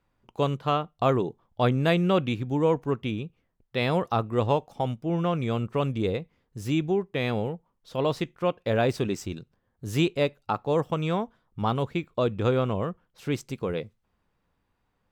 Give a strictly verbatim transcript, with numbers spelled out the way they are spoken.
উৎকণ্ঠা আৰু অন্যান্য দিশবোৰৰ প্ৰতি তেওঁৰ আগ্ৰহক সম্পূৰ্ণ নিয়ন্ত্ৰণ দিয়ে যিবোৰ তেওঁ চলচ্চিত্ৰত এৰাই চলিছিল, যি এক আকৰ্ষণীয় মানসিক অধ্যয়নৰ সৃষ্টি কৰে।